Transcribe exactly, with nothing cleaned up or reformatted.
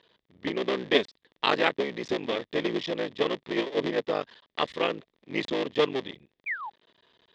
বিনোদন ডেস্ক। আজ আটই ডিসেম্বর টেলিভিশনের জনপ্রিয় অভিনেতা আফরান নিসোর জন্মদিন।